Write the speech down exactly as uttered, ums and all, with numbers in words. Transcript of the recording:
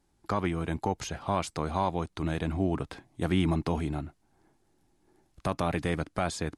Kavioiden kopse haastoi haavoittuneiden huudot ja viiman tohinan. Tataarit eivät päässeet